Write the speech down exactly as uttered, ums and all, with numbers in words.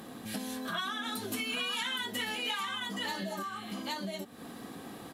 I'm the underdog.